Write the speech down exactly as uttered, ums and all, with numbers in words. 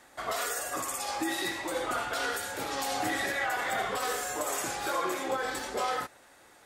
This shit was my third.